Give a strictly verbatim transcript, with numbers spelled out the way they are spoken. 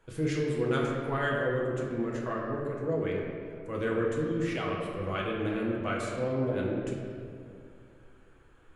Officials were not required, however, to do much hard work at rowing, for there were two shallops provided, manned by strong men, to